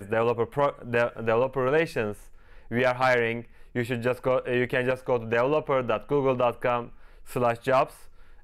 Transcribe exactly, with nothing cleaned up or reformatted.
developer pro de developer relations, we are hiring. You should just go. You can just go to developer dot google dot com slash jobs,